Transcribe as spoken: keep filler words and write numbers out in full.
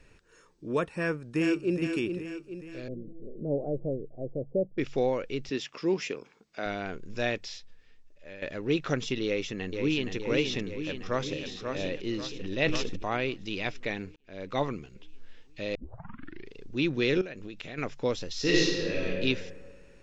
What have they indicated? Um, no, as I, as I said before, it is crucial uh, that uh, a reconciliation and reintegration uh, process uh, is led by the Afghan uh, government. Uh, we will and we can, of course, assist uh, if